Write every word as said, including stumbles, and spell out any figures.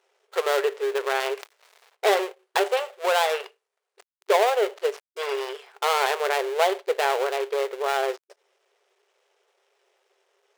promoted through the ranks. And I think what I started to see, uh, and what I liked about what I did was